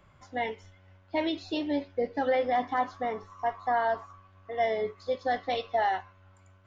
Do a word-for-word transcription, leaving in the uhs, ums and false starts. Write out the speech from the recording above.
attachments can be achieved with determining attachments such as the genital rotator.